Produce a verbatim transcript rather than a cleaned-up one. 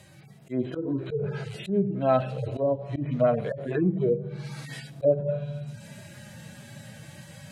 He's certainly took a huge amount of wealth, huge amount of effort into it. But